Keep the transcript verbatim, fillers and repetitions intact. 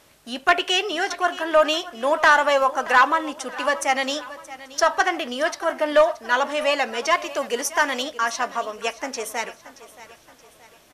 ఇప్పటికే నియోజకవర్గంలోని నూట అరవై ఒక్క గ్రామాన్ని చుట్టి వచ్చానని, చొప్పదండి నియోజకవర్గంలో నలభై వేల మెజార్టీతో గెలుస్తానని ఆశాభావం వ్యక్తం చేశారు.